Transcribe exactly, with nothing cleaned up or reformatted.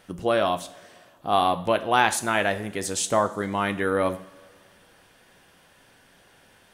the playoffs. Uh, but last night, I think, is a stark reminder of